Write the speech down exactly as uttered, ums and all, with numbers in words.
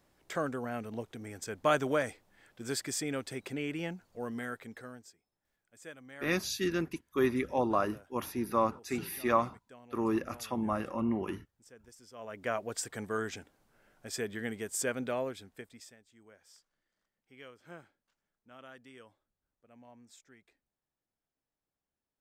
turned around and looked at me and said, "By the way, does this casino take Canadian or American currency?" I said American. Beth sydd yn digwydd I olau wrth iddo teithio drwy atomau o nwy? I said, "This is all I got. What's the conversion?" I said, "You're going to get seven dollars and fifty cents U S" He goes, "Huh, not ideal, but I'm on the streak."